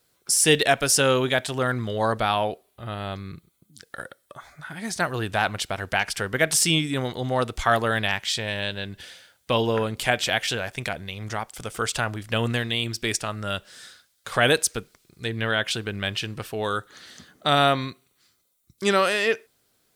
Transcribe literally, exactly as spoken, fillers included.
Sid episode, we got to learn more about, um, I guess not really that much about her backstory, but got to see, you know, more of the parlor in action, and Bolo and Ketch actually, I think, got name dropped for the first time. We've known their names based on the credits, but they've never actually been mentioned before. Um, you know, it